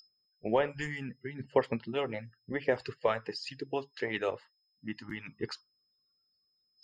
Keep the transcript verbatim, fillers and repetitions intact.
When doing reinforcement learning, we have to find a suitable trade-off between expected